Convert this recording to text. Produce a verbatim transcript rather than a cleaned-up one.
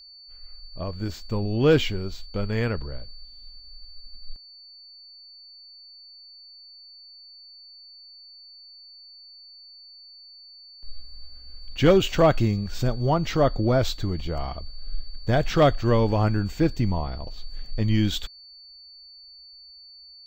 of this delicious banana bread. Joe's Trucking sent one truck west to a job. That truck drove one hundred fifty miles and used